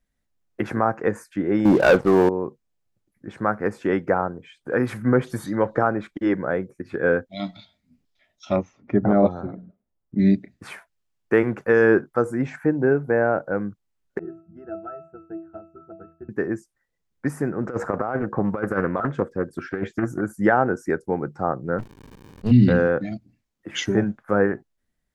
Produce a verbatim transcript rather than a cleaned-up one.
Ich mag S G A, also ich mag S G A gar nicht. Ich möchte es ihm auch gar nicht geben eigentlich. Äh, Ja, krass, geht mir auch aber so. Mhm. ich denke, äh, was ich finde, wäre, ähm, jeder weiß, dass der krass ist, aber ich finde, der ist ein bisschen unter das Radar gekommen, weil seine Mannschaft halt so schlecht ist, ist Giannis jetzt momentan, ne? Mhm. Äh, Ja, Ich true. finde, weil